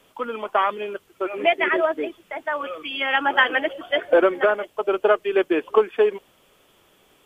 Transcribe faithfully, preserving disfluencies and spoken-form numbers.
كل المتعاملين الاقتصاديين. ماذا عن وظائف التزوج في رمضان؟ ما نفسش رمضان بقدرة ربي لاباس، كل شيء